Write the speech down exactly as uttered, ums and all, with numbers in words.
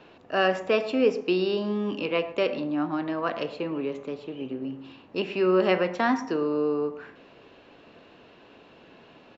A statue is being erected in your honor, what action will your statue be doing? If you have a chance to